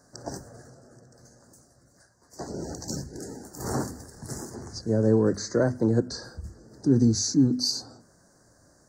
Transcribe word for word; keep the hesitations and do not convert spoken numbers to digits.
So yeah, they were extracting it through these chutes.